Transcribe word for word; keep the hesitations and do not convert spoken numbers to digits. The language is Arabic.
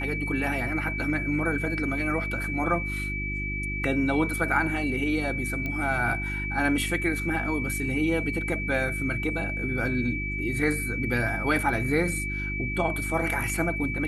الحاجات دي كلها. يعني انا حتى المره اللي فاتت لما جينا رحت اخر مره، كان لو انت سمعت عنها اللي هي بيسموها، انا مش فاكر اسمها قوي، بس اللي هي بتركب في مركبه، بيبقى الازاز بيبقى واقف على ازاز، وبتقعد تتفرج على السمك وانت